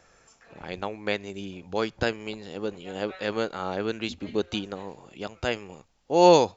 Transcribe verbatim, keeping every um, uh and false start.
I now man already. Boy time means haven't you haven't haven't uh haven't reach puberty now. Young time oh